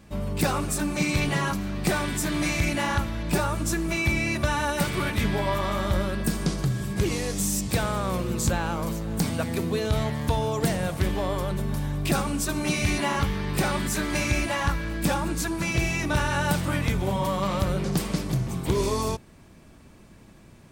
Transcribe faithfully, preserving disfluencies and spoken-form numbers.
Come to me now, come to me now, come to me, my pretty one. It's gone south like it will for everyone. Come to me now, come to me now, come to me, my pretty one.